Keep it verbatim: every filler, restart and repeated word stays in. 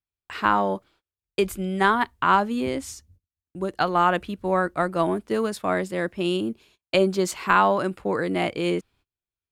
how it's not obvious what a lot of people are, are going through as far as their pain, and just how important that is.